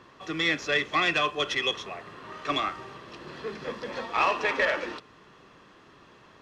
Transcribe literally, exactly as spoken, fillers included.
to me and say, find out what she looks like. Come on. I'll take care of it.